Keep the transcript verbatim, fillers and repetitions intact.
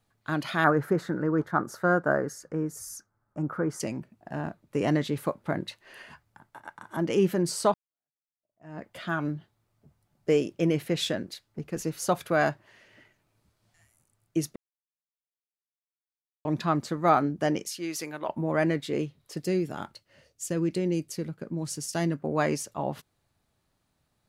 and how efficiently we transfer those is increasing uh, the energy footprint. And even software uh, can be inefficient, because if software is a long time to run, then it's using a lot more energy to do that. So we do need to look at more sustainable ways of